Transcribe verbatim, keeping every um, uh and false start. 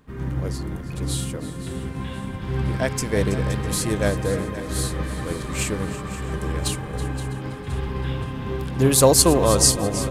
was it just shows. You activate it and you see that there is like showing in the asteroid. There's also a small